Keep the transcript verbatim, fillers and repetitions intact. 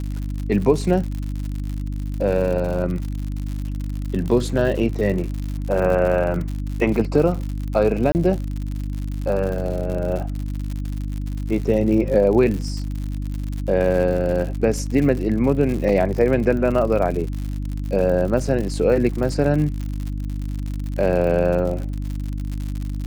البوسنة آم، البوسنة ايه تاني آم، انجلترا، ايرلندا، آه، ايه تاني آه، ويلز. آه، بس دي المد- المدن، آه، يعني تقريبا ده اللي انا اقدر عليه. آه، مثلا سؤالك مثلا آه،